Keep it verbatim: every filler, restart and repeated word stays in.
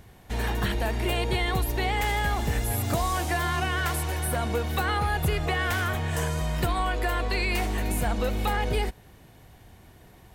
Отогреть не успел, сколько раз забывала тебя, только ты забывать не